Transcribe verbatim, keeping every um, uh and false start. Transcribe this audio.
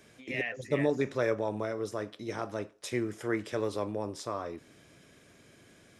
Yes, the yes. multiplayer one where it was like you had like two, three killers on one side.